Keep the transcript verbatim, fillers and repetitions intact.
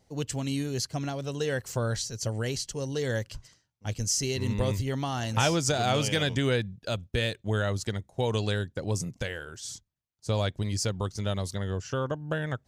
which one of you is coming out with a lyric first. It's a race to a lyric. I can see it in mm. both of your minds. I was uh, I was going to do a, a bit where I was going to quote a lyric that wasn't theirs. So, like, when you said Brooks and Dunn, I was going to go, should have been a